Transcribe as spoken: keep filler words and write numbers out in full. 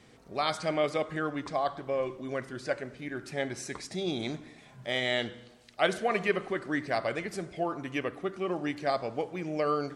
Last time I was up here, we talked about, we went through Second Peter ten to sixteen, and I just want to give a quick recap. I think it's important to give a quick little recap of what we learned